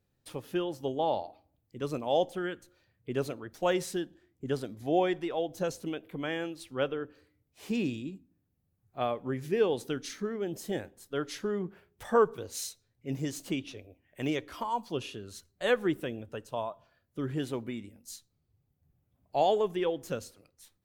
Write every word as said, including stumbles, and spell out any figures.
fulfills the law. He doesn't alter it. He doesn't replace it. He doesn't void the Old Testament commands. Rather, he uh, reveals their true intent, their true purpose in his teaching. And he accomplishes everything that they taught through his obedience. All of the Old Testament